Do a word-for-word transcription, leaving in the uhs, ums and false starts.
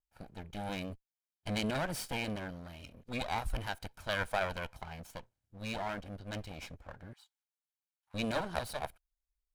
what they're doing, and they know how to stay in their lane. We often have to clarify with our clients that we aren't implementation partners. We know how software